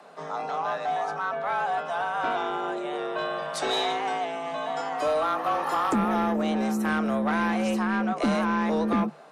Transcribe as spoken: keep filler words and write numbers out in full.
I'm gonna miss my brother, yeah. Twin. Who I'm gonna call when it's time to ride? It's time to ride. Who gon'